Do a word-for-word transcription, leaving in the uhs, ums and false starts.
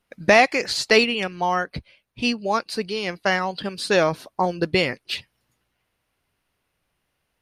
Back at Stadium Mark, he once again found himself on the bench.